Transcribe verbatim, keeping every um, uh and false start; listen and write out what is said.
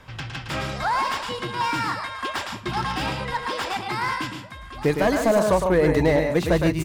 तिरतालीस साल software engineer Vishwajeet